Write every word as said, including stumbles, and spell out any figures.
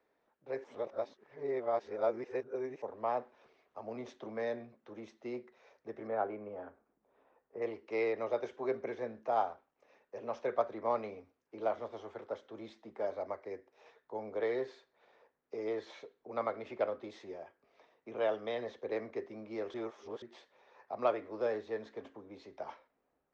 va ser, va ser format amb un instrument turístic de primera línia. El que nosaltres puguem presentar el nostre patrimoni i les nostres ofertes turístiques en aquest congrés és una magnífica notícia i realment esperem que tingui els seus fruits amb la vinguda de gent que ens pugui visitar.